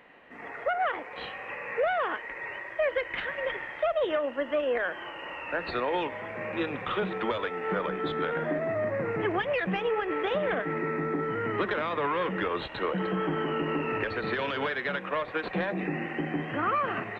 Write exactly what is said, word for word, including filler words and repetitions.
Watch. Look. There's a kind of city over there. That's an old, in cliff-dwelling village, Benny. I wonder if anyone's there. Look at how the road goes to it. Guess it's the only way to get across this canyon. Gosh.